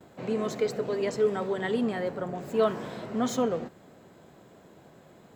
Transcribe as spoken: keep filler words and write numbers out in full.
Vimos que esto podía ser una buena línea de promoción, no solo